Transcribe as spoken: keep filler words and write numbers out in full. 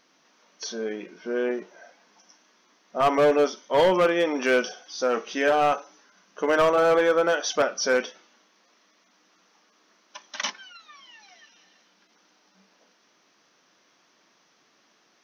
T V. Armona's already injured, so Kiar coming on earlier than expected.